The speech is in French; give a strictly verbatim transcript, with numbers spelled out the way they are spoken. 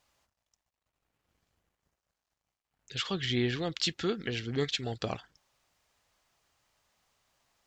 Je crois que j'y ai joué un petit peu, mais je veux bien que tu m'en parles.